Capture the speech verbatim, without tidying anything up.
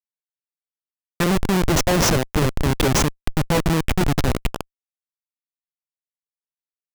Anything is also